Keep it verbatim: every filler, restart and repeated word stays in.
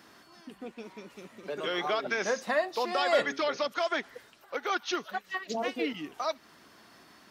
Yo, you got this. Attention. Don't die, baby Taurus. I'm coming. I got you. Hey, I'm